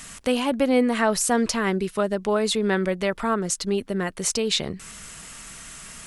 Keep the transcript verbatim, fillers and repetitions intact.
They had been in the house some time before the boys remembered their promise to meet them at the station.